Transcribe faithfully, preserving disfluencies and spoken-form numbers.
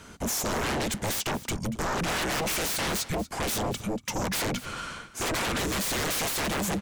before I had to be stopped at the border and officers imprisoned and tortured. Then only the therapist said every